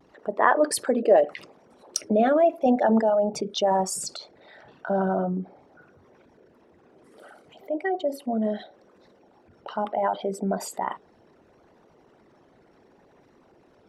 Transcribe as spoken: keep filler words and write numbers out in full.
But that looks pretty good. Now I think I'm going to just, um, I think I just want to pop out his mustache.